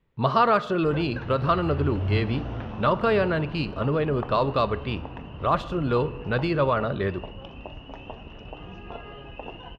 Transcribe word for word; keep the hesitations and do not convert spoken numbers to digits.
మహారాష్ట్రలోని ప్రధాన నదులు ఏవి నౌకాయానానికి అనువైనవి కావు కాబట్టి రాష్ట్రంలో నదీ రవాణా లేదు.